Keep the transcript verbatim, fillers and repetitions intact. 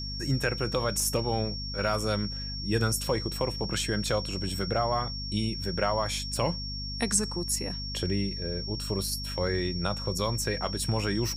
interpretować z tobą razem jeden z twoich utworów. Poprosiłem cię o to, żebyś wybrała i wybrałaś co? Egzekucję. Czyli y, utwór z twojej nadchodzącej, a być może już